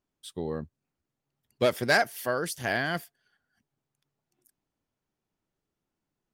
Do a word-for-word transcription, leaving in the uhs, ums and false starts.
score. But for that first half,